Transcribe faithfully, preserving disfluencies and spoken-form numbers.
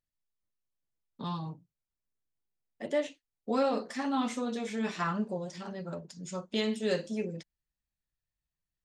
嗯。哎，但是我有看到说，就是韩国它那个怎么说，编剧的地位。